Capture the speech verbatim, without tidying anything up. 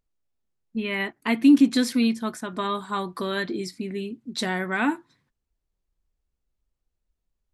Yeah, I think it just really talks about how God is really Jireh.